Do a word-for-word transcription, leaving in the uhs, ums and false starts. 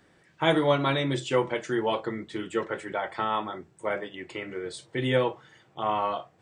Hi everyone, my name is Joe Petrie. Welcome to joe petrie dot com. I'm glad that you came to this video. Uh,